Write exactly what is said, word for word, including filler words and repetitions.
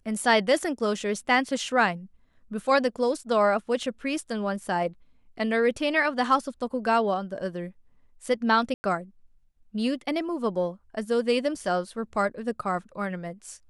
Inside this enclosure stands a shrine, before the closed door of which a priest on one side and a retainer of the House of Tokugawa on the other sit mounting guard, mute and immovable as though they themselves were part of the carved ornaments.